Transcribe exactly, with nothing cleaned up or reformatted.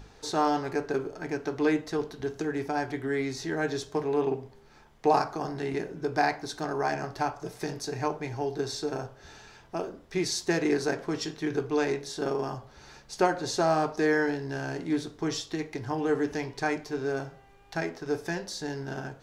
On, I got the I got the blade tilted to thirty-five degrees. Here I just put a little block on the the back that's going to ride on top of the fence to help me hold this uh, uh, piece steady as I push it through the blade. So uh, start the saw up there and uh, use a push stick and hold everything tight to the tight to the fence and uh,